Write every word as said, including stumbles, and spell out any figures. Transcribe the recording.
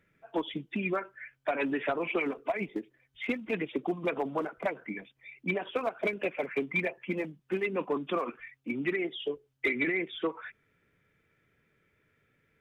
positivas para el desarrollo de los países, siempre que se cumpla con buenas prácticas. Y las zonas francas argentinas tienen pleno control, ingreso, egreso,